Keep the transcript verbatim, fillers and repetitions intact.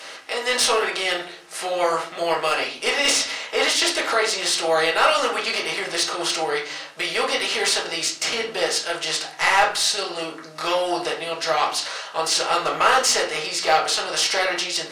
and then sold it again for more money. It is, it is just the craziest story, and not only will you get to hear this cool story, but you'll get to hear some of these tidbits of just absolute gold that Neil drops on, on the mindset that he's got with some of the strategies and